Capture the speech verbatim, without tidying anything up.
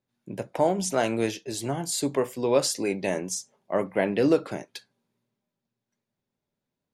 The poem's language is not superfluously dense or grandiloquent.